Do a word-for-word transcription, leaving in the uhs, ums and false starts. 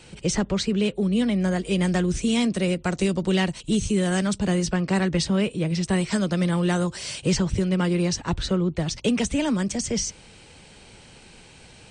esa posible unión en, en Andalucía entre Partido Popular y Ciudadanos para desbancar al P S O E, ya que se está dejando también a un lado esa opción de mayorías absolutas. En Castilla-La Mancha se